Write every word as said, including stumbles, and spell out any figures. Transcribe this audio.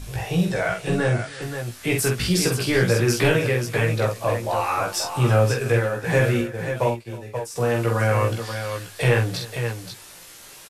paint that, and then it's a piece of gear that is going to get banged up a lot. You know, they're heavy, they're bulky, they get slammed around, and and